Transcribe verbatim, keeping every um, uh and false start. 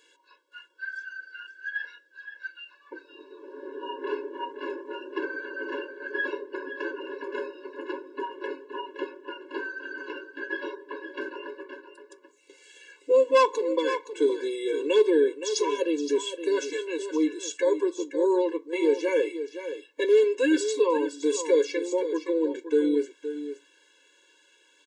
Well, welcome back to the another exciting discussion as we discover the world of Piaget. And in this uh, discussion, what we're going to do is